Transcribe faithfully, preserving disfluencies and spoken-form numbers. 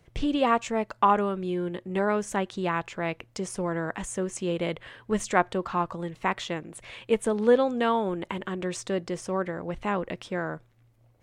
pediatric autoimmune neuropsychiatric disorder associated with streptococcal infections. It's a little known and understood disorder without a cure.